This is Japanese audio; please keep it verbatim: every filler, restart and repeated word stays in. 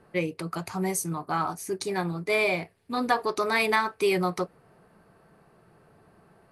類とか試すのが好きなので、飲んだことないなっていうのと